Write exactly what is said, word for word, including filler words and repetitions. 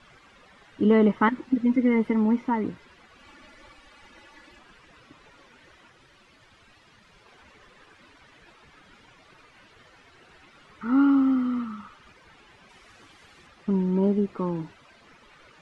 Y los elefantes yo pienso que deben ser muy sabios. ¡Ah! Un médico.